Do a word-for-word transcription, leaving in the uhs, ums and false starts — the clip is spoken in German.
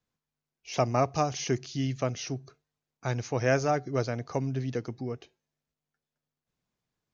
Shamarpa Chökyi Wangchuk, eine Vorhersage über seine kommende Wiedergeburt.